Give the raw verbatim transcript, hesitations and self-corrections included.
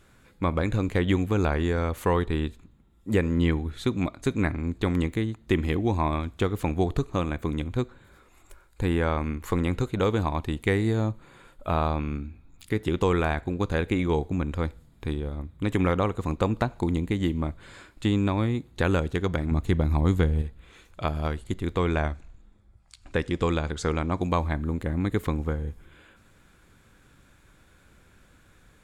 Mà bản thân Carl Jung với lại uh, Freud thì dành nhiều sức sức nặng trong những cái tìm hiểu của họ cho cái phần vô thức hơn là phần nhận thức. Thì uh, phần nhận thức thì đối với họ thì cái uh, uh, cái chữ tôi là cũng có thể là cái ego của mình thôi. Thì uh, nói chung là đó là cái phần tóm tắt của những cái gì mà Trí nói trả lời cho các bạn mà khi bạn hỏi về uh, cái chữ tôi là. Tại chữ tôi là thực sự là nó cũng bao hàm luôn cả mấy cái phần về